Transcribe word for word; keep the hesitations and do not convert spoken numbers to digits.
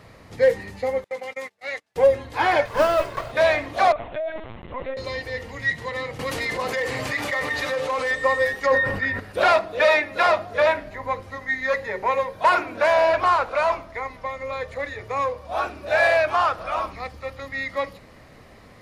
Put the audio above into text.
যে সমস্ত মানুষ এখন এখন লাইনে গুলি করার প্রতিবাদে শিক্ষা মিছিলে দলে দলে যোগ দিন। যুবক তুমি এগিয়ে বলো বন্দে মাতরম, গ্রাম বাংলায় ছড়িয়ে দাও বন্দে মাতরম। ছাত্র তুমি